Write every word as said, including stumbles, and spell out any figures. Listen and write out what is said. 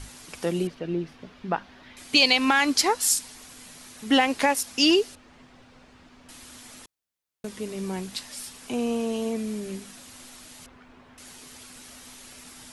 Listo, listo, listo. Va. Tiene manchas blancas y... No tiene manchas. Eh...